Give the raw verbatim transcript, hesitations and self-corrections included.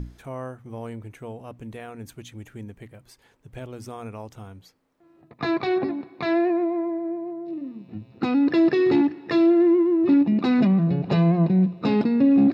Guitar volume control up and down and switching between the pickups. The pedal is on at all times.